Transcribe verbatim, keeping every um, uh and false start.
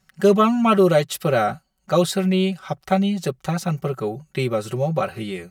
गोबां मादुराइट्सफोरा गावसोरनि हाब्थानि जोबथा सानफोरखौ दैबाज्रुमाव बारहोयो।